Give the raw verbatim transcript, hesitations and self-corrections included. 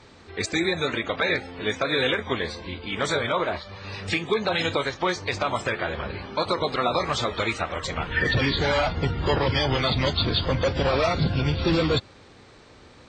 Estoy viendo el Rico Pérez, el estadio del Hércules, y, y no se ven obras. cincuenta minutos después estamos cerca de Madrid. Otro controlador nos autoriza a aproximar. José Luis Romeo, buenas noches. Contacto radar, inicio del